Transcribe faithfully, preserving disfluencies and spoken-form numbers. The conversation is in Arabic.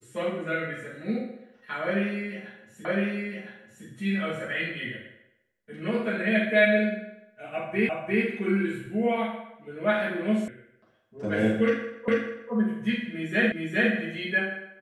الصلب زي ما بيسموه حوالي حوالي ستين او سبعين جيجا. النقطة ان هي بتعمل ابديت ابديت كل اسبوع من واحد ونص. تمام. كل كل بتديك ميزات ميزات جديدة